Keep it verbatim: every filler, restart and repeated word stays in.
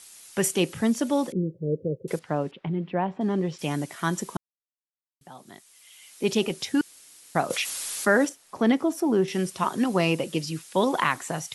but stay principled in your characteristic approach and address and understand the consequences of development. They take a two approach. First, clinical solutions taught in a way that gives you full access to